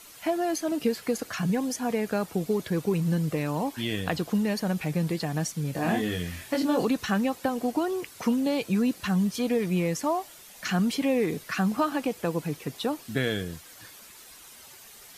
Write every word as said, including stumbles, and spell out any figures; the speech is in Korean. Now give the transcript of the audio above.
해외에서는 계속해서 감염 사례가 보고되고 있는데요. 예. 아직 국내에서는 발견되지 않았습니다. 예. 하지만 우리 방역당국은 국내 유입 방지를 위해서 감시를 강화하겠다고 밝혔죠. 네.